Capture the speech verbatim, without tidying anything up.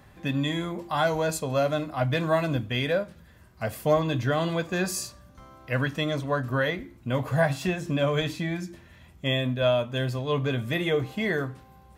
The new i O S eleven, I've been running the beta. I've flown the drone with this. Everything has worked great. No crashes, no issues. And uh, there's a little bit of video here